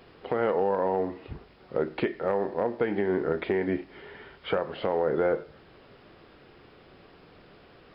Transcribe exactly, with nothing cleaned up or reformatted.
plant or um, a, I'm thinking a candy shop or something like that.